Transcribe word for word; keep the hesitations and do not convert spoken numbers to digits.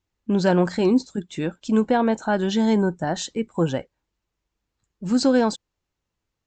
Nous allons créer une structure qui nous permettra de gérer nos tâches et projets. Vous aurez ensuite